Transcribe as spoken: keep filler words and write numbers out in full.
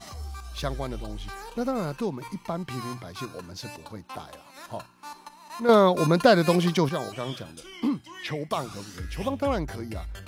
相关的东西。那当然对我们一般平民百姓我们是不会带啦、哦、那我们带的东西就像我刚刚讲的球棒可不可以？球棒当然可以啊，